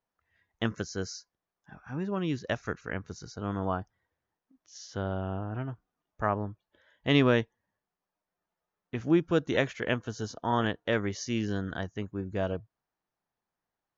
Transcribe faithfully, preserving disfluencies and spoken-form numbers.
emphasis. I always want to use effort for emphasis. I don't know why. It's, uh, I don't know. Problem. Anyway, if we put the extra emphasis on it every season, I think we've got a